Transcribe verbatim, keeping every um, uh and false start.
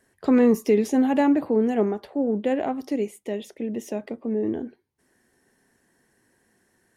Kommunstyrelsen hade ambitioner om att horder av turister skulle besöka kommunen.